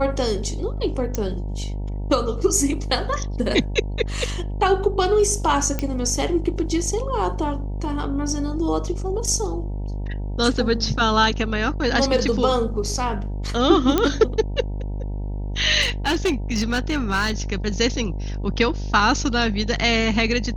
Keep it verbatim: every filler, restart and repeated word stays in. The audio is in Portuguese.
importante. Não é importante. Eu não usei pra nada. Tá ocupando um espaço aqui no meu cérebro que podia, sei lá, tá, tá armazenando outra informação. Nossa, tipo, eu vou te falar que a maior coisa... Acho número que, tipo... do banco, sabe? Aham. Uhum. Assim, de matemática, pra dizer assim, o que eu faço na vida é regra de